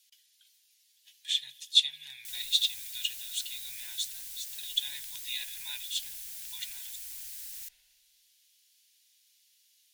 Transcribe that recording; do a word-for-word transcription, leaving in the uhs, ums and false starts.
Przed ciemnym wejściem do żydowskiego miasta sterczały budy jarmarczne,